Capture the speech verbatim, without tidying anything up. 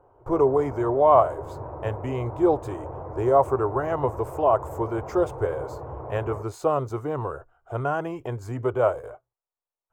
put away their wives, and being guilty, they offered a ram of the flock for their trespass, and of the sons of Immer, Hanani and Zebadiah.